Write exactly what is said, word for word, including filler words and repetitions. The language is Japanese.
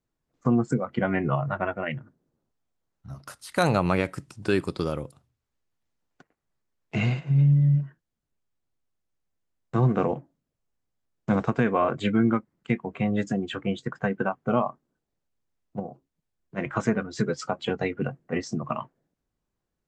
そんなすぐ諦めるのはなかなかないな。価値観が真逆ってどういうことだろええなんだろう。なんか例えば自分が結構堅実に貯金していくタイプだったら、もう、何、稼いだ分すぐ使っちゃうタイプだったりするのかな。